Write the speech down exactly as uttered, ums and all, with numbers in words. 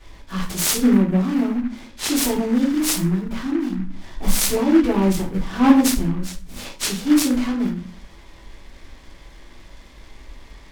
After sitting a while, she suddenly hears someone coming. A sleigh drives up with harness bells. She hears him coming.